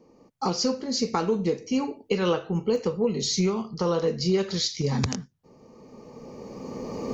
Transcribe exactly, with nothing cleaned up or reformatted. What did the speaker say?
El seu principal objectiu era la completa abolició de l'heretgia cristiana.